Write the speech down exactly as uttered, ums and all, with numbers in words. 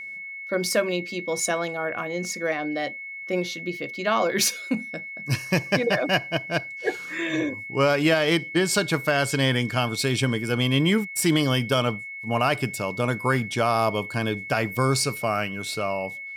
from so many people selling art on Instagram that things should be fifty dollars. You know? Well, yeah, it is such a fascinating conversation because, I mean, and you've seemingly done, a, from what I could tell, done a great job of kind of diversifying yourself